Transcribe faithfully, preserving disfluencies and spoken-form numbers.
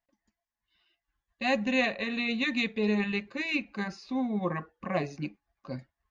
Pädrä eli Jõgõperälle kõikõ suurõp praaznik.